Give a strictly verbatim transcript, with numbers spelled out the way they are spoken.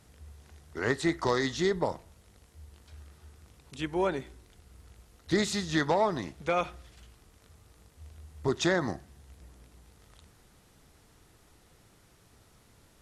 Reci koji džibo? Džiboni. Ti si džiboni? Da. Po čemu?